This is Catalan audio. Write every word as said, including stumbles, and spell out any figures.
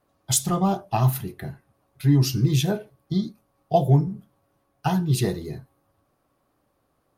Es troba a Àfrica: rius Níger i Ogun a Nigèria.